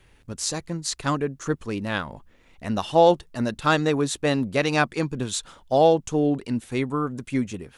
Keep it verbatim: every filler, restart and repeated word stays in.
But seconds counted triply now, and the halt and the time they would spend getting up impetus all told in favor of the fugitive.